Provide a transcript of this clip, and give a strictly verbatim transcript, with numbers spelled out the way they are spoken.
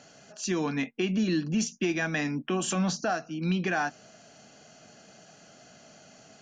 ed il dispiegamento sono stati migrati